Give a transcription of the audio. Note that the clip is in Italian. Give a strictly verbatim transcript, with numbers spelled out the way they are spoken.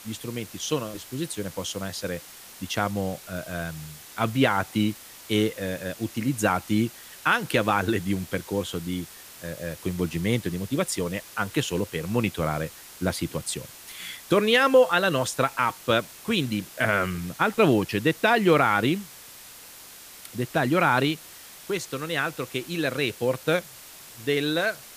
gli strumenti sono a disposizione possono essere, diciamo, eh, ehm, avviati e eh, utilizzati anche a valle di un percorso di eh, coinvolgimento e di motivazione, anche solo per monitorare la situazione. Torniamo alla nostra app. Quindi ehm, altra voce, dettagli orari. Dettagli orari, questo non è altro che il report del